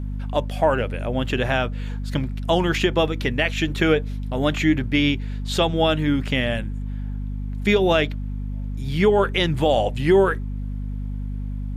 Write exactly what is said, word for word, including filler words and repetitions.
a part of it. I want you to have some ownership of it, connection to it. I want you to be someone who can feel like you're involved. You're